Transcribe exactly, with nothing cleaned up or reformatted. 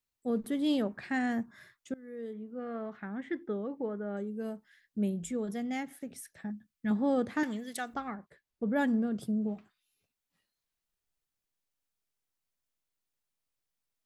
我最近有看，就是一个好像是德国的一个美剧，我在 Netflix 看的，然后它的名字叫《Dark》，我不知道你有没有听过。